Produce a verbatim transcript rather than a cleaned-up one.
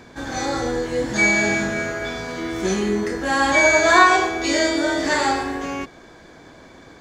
Think about